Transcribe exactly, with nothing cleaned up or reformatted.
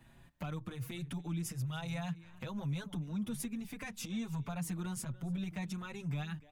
Para o prefeito Ulisses Maia, é um momento muito significativo para a segurança pública de Maringá.